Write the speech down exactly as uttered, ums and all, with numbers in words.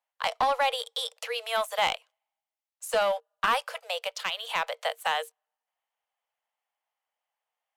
I already eat three meals a day. So I could make a tiny habit that says,